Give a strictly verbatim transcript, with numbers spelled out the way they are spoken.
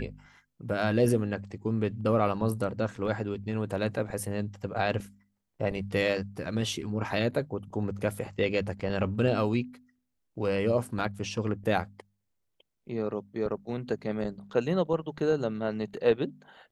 بقى لازم انك تكون بتدور على مصدر دخل واحد واثنين وثلاثة، بحيث ان انت تبقى عارف يعني ت- تمشي امور حياتك وتكون متكفي احتياجاتك. يعني ربنا يقويك ويقف معاك في الشغل بتاعك. يا رب يا رب، وانت كمان خلينا برضو كده لما نتقابل